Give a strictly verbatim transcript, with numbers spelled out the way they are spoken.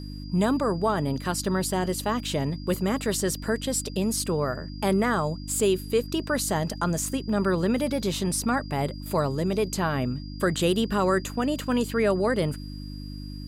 Number one in customer satisfaction with mattresses purchased in-store. And now, save fifty percent on the Sleep Number limited edition smart bed for a limited time. For J D Power twenty twenty-three award info,